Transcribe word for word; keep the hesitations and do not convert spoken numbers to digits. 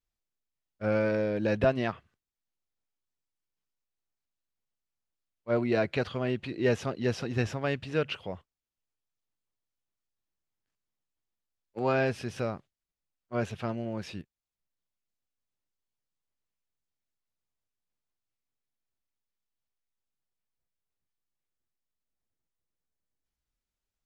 Euh, la dernière. Ouais, oui, il y a quatre-vingts épisodes. Il y a cent il y a cent il y a cent vingt épisodes, je crois. Ouais, c'est ça. Ouais, ça fait un moment aussi.